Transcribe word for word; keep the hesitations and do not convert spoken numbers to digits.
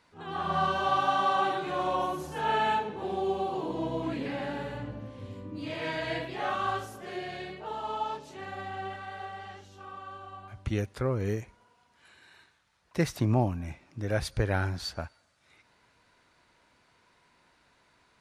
Pietro è testimone della speranza.